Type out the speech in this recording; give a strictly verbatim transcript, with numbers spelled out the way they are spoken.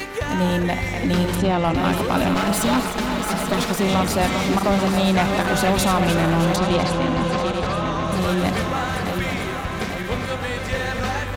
niin, niin siellä on aika paljon naisia. Koska silloin se, mä koen sen niin, että kun se osaaminen on se viestintä, niin